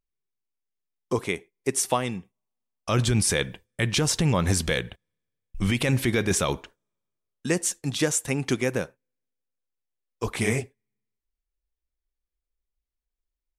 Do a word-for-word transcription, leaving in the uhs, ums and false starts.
Okay, it's fine, Arjun said, adjusting on his bed. We can figure this out. Let's just think together. Okay.